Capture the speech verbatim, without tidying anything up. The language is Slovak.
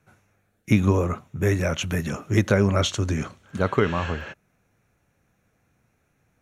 Igor Beďač. Beďo, vítaj u nás v štúdiu. Ďakujem, ahoj.